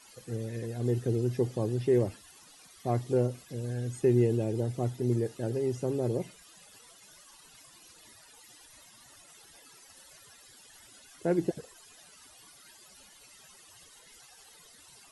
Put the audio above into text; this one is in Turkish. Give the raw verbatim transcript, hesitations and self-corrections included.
E, Amerika'da da çok fazla şey var. Farklı e, seviyelerden, farklı milletlerden insanlar var. Tabii tabii.